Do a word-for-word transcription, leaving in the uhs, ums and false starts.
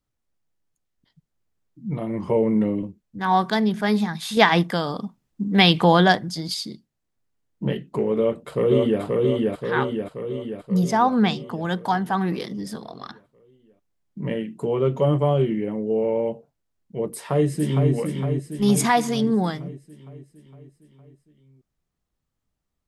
然后呢，那我跟你分享下一个美国冷知识。美国的可以啊，可以啊，可以啊，可以啊。你知道美国的官方语言是什么吗？美国的官方语言，我我猜是英文。你猜是英文？